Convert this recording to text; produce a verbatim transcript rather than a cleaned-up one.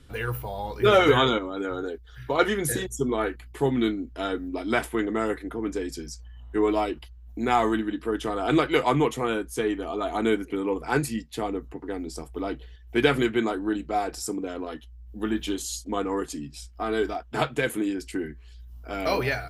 their fault. No, I know, I know, I know. But I've even seen some like prominent, um, like left-wing American commentators who are like now really, really pro-China. And like, look, I'm not trying to say that. Like, I know there's been a lot of anti-China propaganda and stuff, but like, they definitely have been like really bad to some of their like religious minorities. I know that that definitely is true. Um, oh yeah,